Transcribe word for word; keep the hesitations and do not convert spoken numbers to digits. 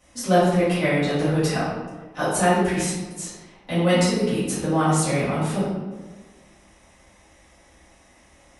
left their carriage at the hotel, outside the precincts, and went to the gates of the monastery on foot.